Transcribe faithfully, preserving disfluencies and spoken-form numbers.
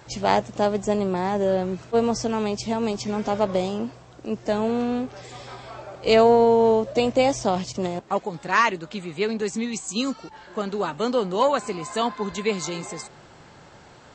motivada, estava desanimada, emocionalmente realmente não estava bem, então eu tentei a sorte, né? Ao contrário do que viveu em dois mil e cinco, quando abandonou a seleção por divergências